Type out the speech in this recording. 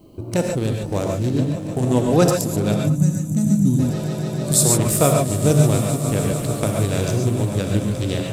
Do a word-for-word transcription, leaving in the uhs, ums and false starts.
quatre-vingt-trois mille au nord-ouest de la Nouvelle-Calédonie. Ce sont les femmes du Vanuatu qui avaient préparé la journée mondiale nucléaire.